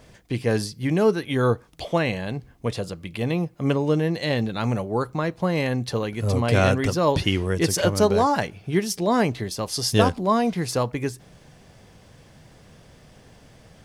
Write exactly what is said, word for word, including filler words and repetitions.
because you know that your plan, which has a beginning, a middle, and an end, and I'm going to work my plan till I get oh to my God, end result. The P words it's it's a back. lie. You're just lying to yourself. So stop yeah. lying to yourself, because